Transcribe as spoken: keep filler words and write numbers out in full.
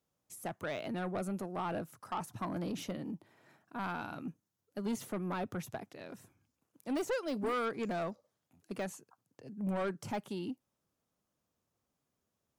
separate, and there wasn't a lot of cross-pollination, um, at least from my perspective. And they certainly were, you know, I guess more techie.